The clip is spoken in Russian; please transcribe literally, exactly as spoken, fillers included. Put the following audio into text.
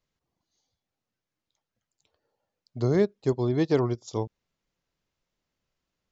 дуэт теплый ветер в лицо